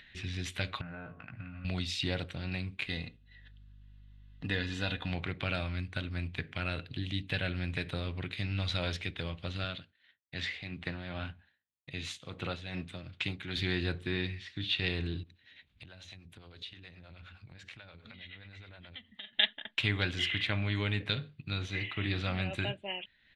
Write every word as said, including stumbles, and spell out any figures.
Entonces está como muy cierto en en que debes estar como preparado mentalmente para literalmente todo porque no sabes qué te va a pasar. Es gente nueva, es otro acento, que inclusive ya te escuché el, el acento chileno mezclado con el venezolano, que igual se escucha muy bonito, no sé, Me va a curiosamente. pasar.